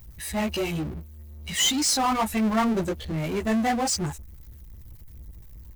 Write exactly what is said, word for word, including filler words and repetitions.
Fair game. If she saw nothing wrong with the play, then there was nothing.